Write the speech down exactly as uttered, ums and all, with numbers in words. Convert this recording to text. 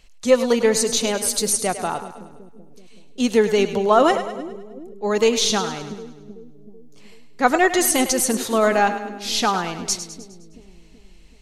Give leaders a chance to step up. Either they blow it or they shine. Governor DeSantis in Florida shined.